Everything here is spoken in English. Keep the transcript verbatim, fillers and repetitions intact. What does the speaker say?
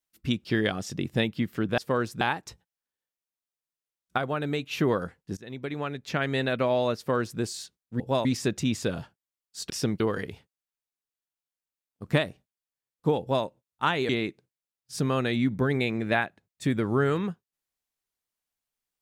piqued curiosity. Thank you for that. As far as that, I want to make sure, does anybody want to chime in at all as far as this well, Risa Tisa story? Okay, cool. Well, I appreciate, Simona, you bringing that to the room.